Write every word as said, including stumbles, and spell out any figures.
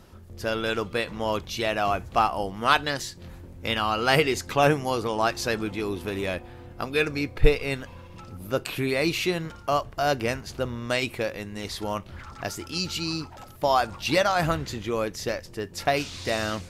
to a little bit more Jedi battle madness in our latest Clone Wars lightsaber duels video. I'm going to be pitting the Creation up against the Maker in this one, as the E G five Jedi Hunter droid sets to take down